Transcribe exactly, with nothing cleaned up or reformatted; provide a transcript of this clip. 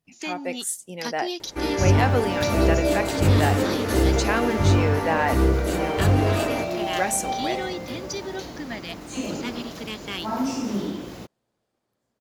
topics, you know, that weigh heavily on you, that affect you, that challenge you, that, you know, you wrestle with.